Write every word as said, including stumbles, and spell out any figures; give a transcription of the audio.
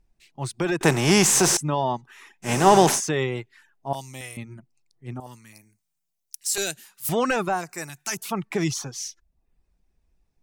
Ons bid dit in Jesus naam en almal sê amen en amen. So wonderwerke in 'n tyd van krisis.